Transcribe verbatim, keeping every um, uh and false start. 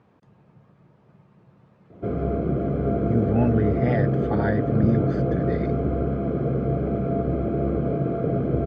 You've only had five meals today.